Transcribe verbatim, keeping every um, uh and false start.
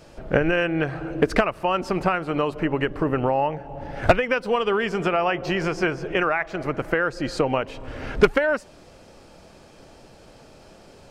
And then it's kind of fun sometimes when those people get proven wrong. I think that's one of the reasons that I like Jesus' interactions with the Pharisees so much. The Pharisees